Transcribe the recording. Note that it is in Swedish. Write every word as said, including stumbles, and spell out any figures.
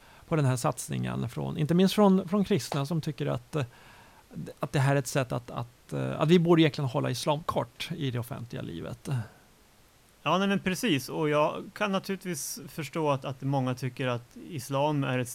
på den här satsningen, från, inte minst från, från kristna som tycker att, att det här är ett sätt att, att, att vi borde egentligen hålla islam kort i det offentliga livet. Ja, nej, men precis. Och jag kan naturligtvis förstå att, att många tycker att islam är ett